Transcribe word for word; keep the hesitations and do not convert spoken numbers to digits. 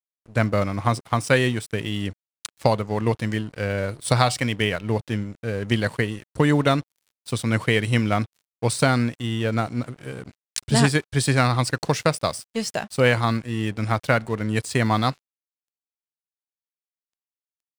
den bönen. Han, han säger just det i Fader vår, låt din vil, eh, så här ska ni be, låt din eh, vilja ske på jorden så som den sker i himlen. Och sen i na, na, eh, precis, precis när han ska korsfästas, just det, så är han i den här trädgården i Getsemane.